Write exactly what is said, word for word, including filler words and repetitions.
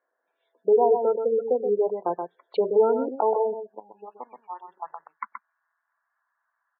Bera etortzen dute bidere bat, txerleoni aurre izan dioten enboretan.